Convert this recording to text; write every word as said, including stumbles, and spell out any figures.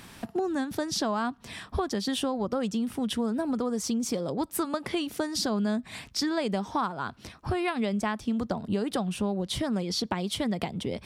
不能分手啊，或者是说我都已经付出了那么多的心血了，我怎么可以分手呢之类的话啦，会让人家听不懂，有一种说我劝了也是白劝的感觉。